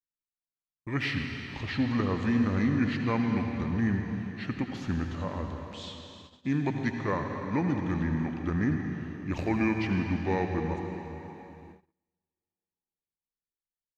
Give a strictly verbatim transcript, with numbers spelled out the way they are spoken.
ראשית, חשוב להבין האם ישנם נוגדנים שתוקפים את האדאפס. אם בבדיקה לא מתגלים נוגדנים, יכול להיות שמדובר במחלה.